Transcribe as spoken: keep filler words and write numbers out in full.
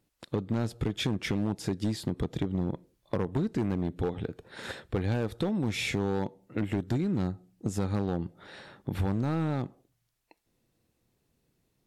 Одна з причин, чому це дійсно потрібно робити, на мій погляд, полягає в тому, що людина загалом, вона